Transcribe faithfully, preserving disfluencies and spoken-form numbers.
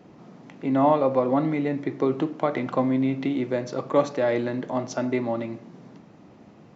In all about one million people took part in community events across the island on Sunday morning